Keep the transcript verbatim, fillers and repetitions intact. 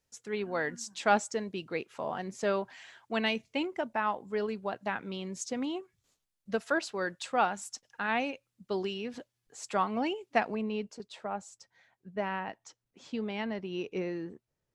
three words, trust and be grateful. And so when I think about really what that means to me, the first word, trust, I believe strongly that we need to trust that humanity is